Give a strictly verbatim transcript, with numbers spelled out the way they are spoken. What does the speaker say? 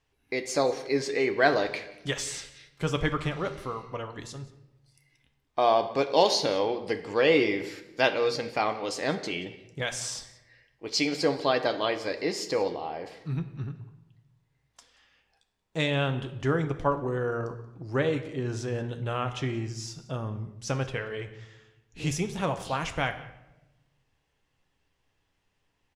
itself is a relic. Yes, because the paper can't rip for whatever reason. Uh, but also, the grave that Ozan found was empty. Yes. Which seems to imply that Liza is still alive. Mm-hmm, mm-hmm. And during the part where Reg is in Naachi's um, cemetery, he seems to have a flashback